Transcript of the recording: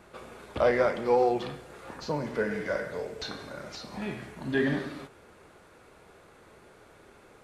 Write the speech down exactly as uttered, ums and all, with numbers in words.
I got gold. It's only fair you got gold too, man. So. Hey, I'm digging it.